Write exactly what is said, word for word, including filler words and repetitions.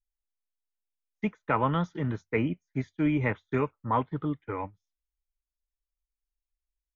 Six governors in the state's history have served multiple terms.